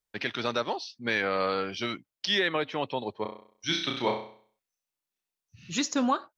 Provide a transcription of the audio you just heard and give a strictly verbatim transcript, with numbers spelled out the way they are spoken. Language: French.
quelques-uns d'avance, mais euh, je... qui aimerais-tu entendre, toi? Juste toi. Juste moi?